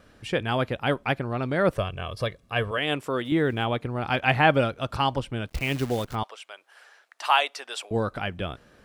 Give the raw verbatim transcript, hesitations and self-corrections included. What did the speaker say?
shit, now I can I, I can run a marathon now. It's like I ran for a year, now I can run. I, I have an accomplishment, a tangible accomplishment tied to this work I've done.